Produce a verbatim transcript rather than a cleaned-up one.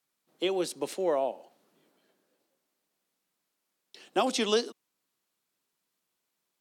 It was before all. Now I want you to li-